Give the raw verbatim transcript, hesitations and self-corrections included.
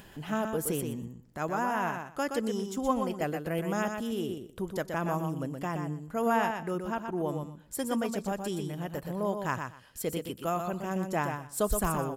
ห้าเปอร์เซ็นต์ แต่ว่าก็จะมีช่วงในแต่ละไตรมาสที่ถูกจับตามองอยู่เหมือนกันเพราะว่าโดยภาพรวมซึ่งก็ไม่เฉพาะจีนนะคะแต่ทั้งโลกค่ะเศรษฐกิจก็ค่อนข้างจะซบเซา